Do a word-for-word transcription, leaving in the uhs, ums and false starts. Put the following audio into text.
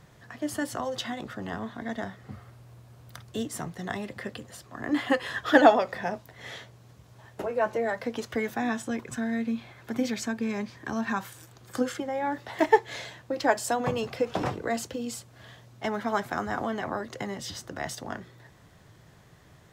I guess that's all the chatting for now. I gotta eat something. I ate a cookie this morning when I woke up. We got through our cookies pretty fast. Look, it's already, but these are so good. I love how floofy they are. We tried so many cookie recipes and we finally found that one that worked, and it's just the best one.